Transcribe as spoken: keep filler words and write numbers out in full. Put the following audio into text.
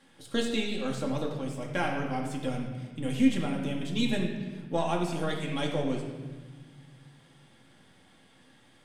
Christie or some other place like that where they've obviously done, you know, a huge amount of damage. And even, well, obviously Hurricane Michael was